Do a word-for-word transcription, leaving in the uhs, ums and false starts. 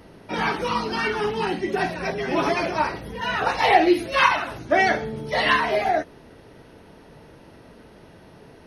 Here! Get out of here!